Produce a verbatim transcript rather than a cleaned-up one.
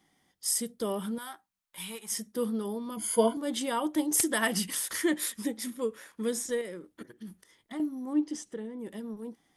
se torna re- se tornou uma forma de autenticidade. Tipo, você é muito estranho, é muito